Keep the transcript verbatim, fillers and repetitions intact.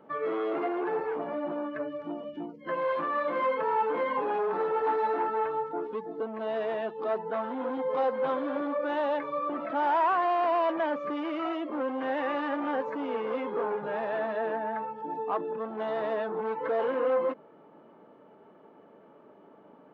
कितने कदम कदम पे उठाए नसीब ने नसीब ने अपने भी कर